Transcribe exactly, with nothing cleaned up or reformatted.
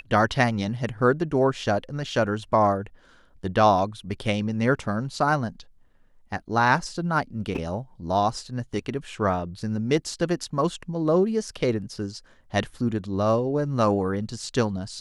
D'Artagnan had heard the door shut and the shutters barred. The dogs became in their turn silent. At last a nightingale, lost in a thicket of shrubs, in the midst of its most melodious cadences, had fluted low and lower into stillness,